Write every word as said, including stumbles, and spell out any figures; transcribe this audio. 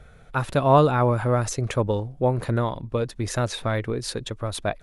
After all our harassing trouble, one cannot but be satisfied with such a prospect.